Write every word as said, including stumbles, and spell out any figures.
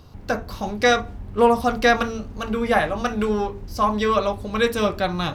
แต่ของแกโรงละครแกมันมันดูใหญ่แล้วมันดูซ้อมเยอะเราคงไม่ได้เจอกันน่ะ